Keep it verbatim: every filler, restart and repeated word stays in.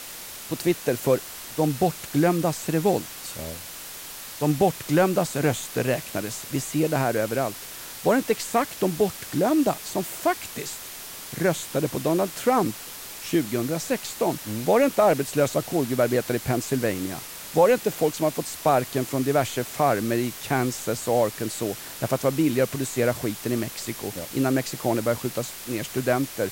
på Twitter för de bortglömdas revolt. Ja. De bortglömdas röster räknades. Vi ser det här överallt. Var det inte exakt de bortglömda som faktiskt röstade på Donald Trump tjugohundrasexton? Mm. Var det inte arbetslösa kolgruvarbetare i Pennsylvania? Var det inte folk som har fått sparken från diverse farmer i Kansas och Arkansas därför att det var billigare att producera skiten i Mexiko ja. innan mexikaner började skjuta ner studenter